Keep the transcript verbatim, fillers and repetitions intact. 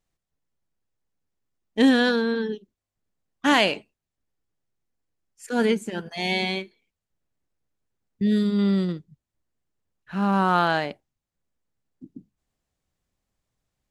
うんうんうん。はい。そうですよね。うん。はーい。